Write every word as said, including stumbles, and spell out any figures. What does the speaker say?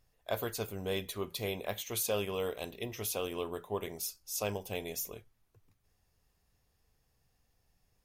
Efforts have been made to obtain extracellular and intracellular recordings simultaneously.